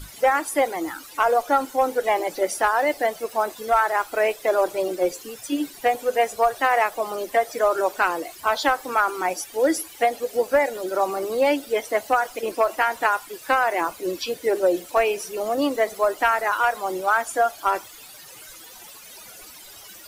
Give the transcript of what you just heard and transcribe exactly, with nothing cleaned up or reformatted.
De asemenea, alocăm fondurile necesare pentru continuarea proiectelor de investiții, pentru dezvoltarea comunităților locale. Așa cum am mai spus, pentru Guvernul României este foarte importantă aplicarea principiului coeziunii în dezvoltarea armonioasă a